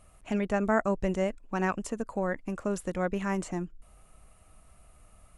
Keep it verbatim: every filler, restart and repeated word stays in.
Henry Dunbar opened it, went out into the court, and closed the door behind him.